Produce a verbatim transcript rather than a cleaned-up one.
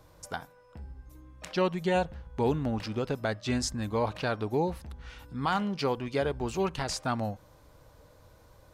جادوگر با اون موجودات بدجنس نگاه کرد و گفت من جادوگر بزرگ هستم و